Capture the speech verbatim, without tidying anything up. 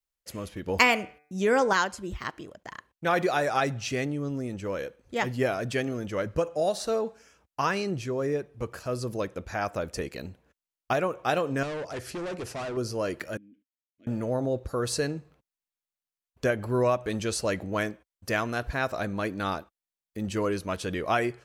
It's most people. And you're allowed to be happy with that. No, I do. I, I genuinely enjoy it. Yeah. Yeah, I genuinely enjoy it. But also, I enjoy it because of like the path I've taken. I don't I don't know. I feel like if I was like a normal person that grew up and just like went down that path, I might not enjoy it as much as I do. I